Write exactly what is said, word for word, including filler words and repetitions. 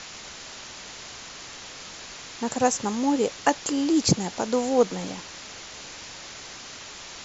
на красном море отличная подводная